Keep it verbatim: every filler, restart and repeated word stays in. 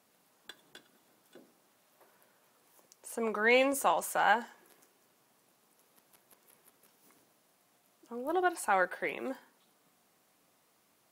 some green salsa, a little bit of sour cream,